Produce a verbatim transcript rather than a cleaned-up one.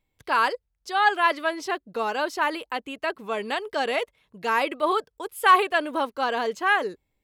काल चोल राजवंशक गौरवशाली अतीतक वर्णन करैत गाइड बहुत उत्साहित अनुभव क रहल छल।